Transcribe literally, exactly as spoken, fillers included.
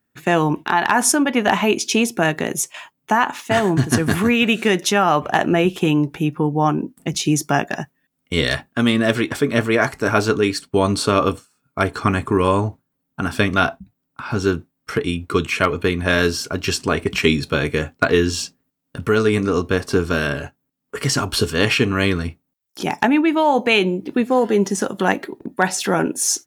film. And as somebody that hates cheeseburgers, that film does a really good job at making people want a cheeseburger. Yeah, I mean, every I think every actor has at least one sort of iconic role, and I think that has a pretty good shout of being hers. I just like a cheeseburger. That is a brilliant little bit of, uh, I guess, observation, really. Yeah, I mean, we've all been we've all been to sort of like restaurants